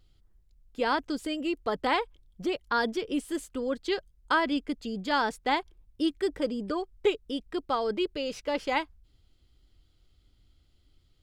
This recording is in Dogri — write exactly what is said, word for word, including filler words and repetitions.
क्या तुसें गी पता ऐ जे अज्ज इस स्टोर च हर इक चीजा आस्तै इक खरीदो ते इक पाओ दी पेशकश ऐ?